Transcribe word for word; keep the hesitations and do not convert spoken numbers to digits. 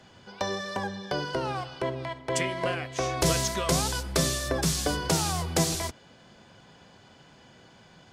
Team match, let's go.